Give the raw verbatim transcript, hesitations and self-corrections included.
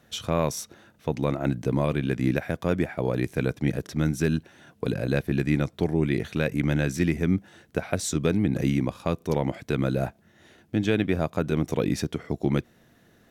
أشخاص، فضلا عن الدمار الذي لحق بحوالي ثلاثمائة منزل والآلاف الذين اضطروا لإخلاء منازلهم تحسبا من أي مخاطر محتملة. من جانبها قدمت رئيسة حكومة